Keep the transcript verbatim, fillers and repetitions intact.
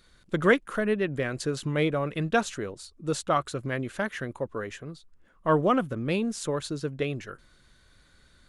The great credit advances made on industrials, the stocks of manufacturing corporations, are one of the main sources of danger.